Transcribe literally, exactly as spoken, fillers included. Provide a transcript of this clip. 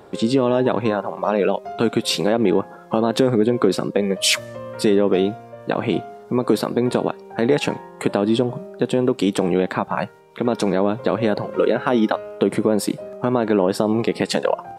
除此之外啦，遊戲啊同馬尼諾對決前嘅一秒啊，海馬將佢嗰張巨神兵嘅借咗俾遊戲。咁啊，巨神兵作為喺呢一場決鬥之中一張都幾重要嘅卡牌。咁啊，仲有啊，遊戲啊同雷恩哈爾特對決嗰陣時，海馬嘅內心嘅劇場就話：